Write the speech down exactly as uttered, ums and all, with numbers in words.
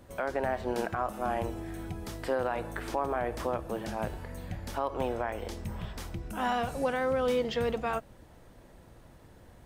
Organizing an outline to like form my report would like, help me write it. Uh, what I really enjoyed about